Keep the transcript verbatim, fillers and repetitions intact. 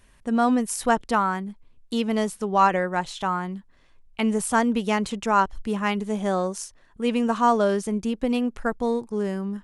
The moments swept on, even as the water rushed on, and the sun began to drop behind the hills, leaving the hollows in deepening purple gloom.